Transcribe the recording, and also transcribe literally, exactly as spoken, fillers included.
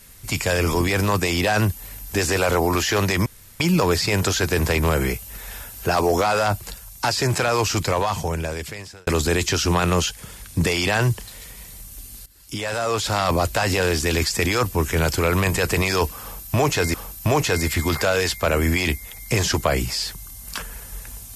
política del gobierno de Irán desde la revolución de mil novecientos setenta y nueve. La abogada ha centrado su trabajo en la defensa de los derechos humanos de Irán y ha dado esa batalla desde el exterior porque naturalmente ha tenido muchas, muchas dificultades para vivir en su país.